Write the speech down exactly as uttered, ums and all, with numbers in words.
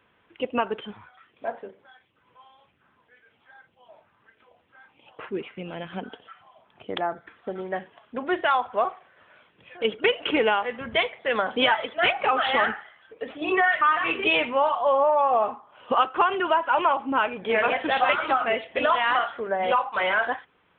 Gib mal bitte. Warte. Puh, ich sehe meine Hand. Killer, Selina. Du bist auch, was? Ich bin Killer. Du denkst immer. Ja, ich denke auch schon. Selina, H G G, wo? Oh. Oh, komm, du warst auch mal auf dem H G G. Ja, was jetzt aber ich, ich bin in der Schule. Glaub mal, ja.